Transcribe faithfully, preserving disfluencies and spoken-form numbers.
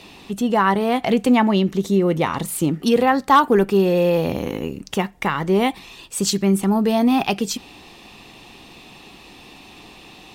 Litigare riteniamo implichi odiarsi. In realtà quello che, che accade, se ci pensiamo bene, è che ci